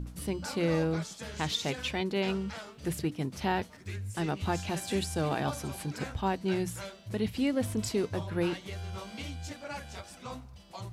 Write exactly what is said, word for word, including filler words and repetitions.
listening to Hashtag Trending, This Week in Tech. I'm a podcaster, so I also listen to Pod News. But if you listen to a great